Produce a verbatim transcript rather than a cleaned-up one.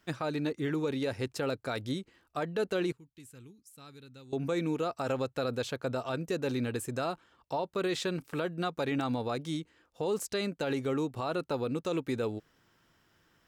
ಹಾಲಿನ ಇಳುವರಿಯ ಹೆಚ್ಚಳಕ್ಕಾಗಿ ಅಡ್ಡತಳಿ ಹುಟ್ಟಿಸಲು ಸಾವಿರದ ಒಂಬೈನೂರ ಅರವತ್ತರ ದಶಕದ ಅಂತ್ಯದಲ್ಲಿ ನಡೆಸಿದ ಆಪರೇಷನ್ ಫ್ಲಡ್ನ ಪರಿಣಾಮವಾಗಿ ಹೋಲ್ಸ್ಟೈನ್ ತಳಿಗಳು ಭಾರತವನ್ನು ತಲುಪಿದವು.